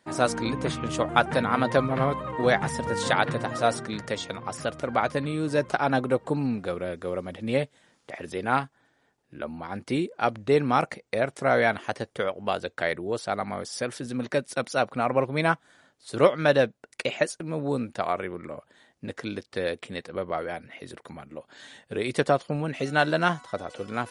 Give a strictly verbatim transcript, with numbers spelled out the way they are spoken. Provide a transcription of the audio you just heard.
حساس كلتا شحن شوعاتن عامة مرات وعصرت الشعاتة حساس كلتا شحن عصرت أربعة نيوزة أنا قدكم قورة قورة مدهنية تحرزينا لما عنتي أب دنمارك إيرتراويان حتى تعقبا زكايدو سلامة السلف زملكت سبساب كنا أربعكم هنا سروع مدب كيحس المبون تقرب الله نكلت كينت أباباويان حيزركم الله رئيت تاتخمون حزنا لنا تخطعتوا لنا